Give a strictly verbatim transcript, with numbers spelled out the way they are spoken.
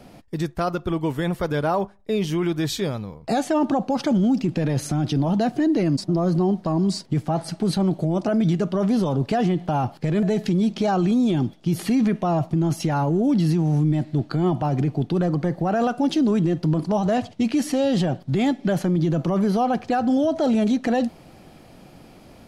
editada pelo governo federal em julho deste ano. Essa é uma proposta muito interessante, nós defendemos. Nós não estamos, de fato, se posicionando contra a medida provisória. O que a gente está querendo definir que a linha que serve para financiar o desenvolvimento do campo, a agricultura e a agropecuária, ela continue dentro do Banco Nordeste e que seja, dentro dessa medida provisória, criada uma outra linha de crédito